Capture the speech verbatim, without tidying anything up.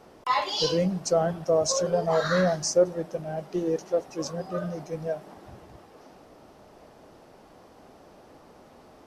Ring joined the Australian Army and served with an anti-aircraft regiment in New Guinea.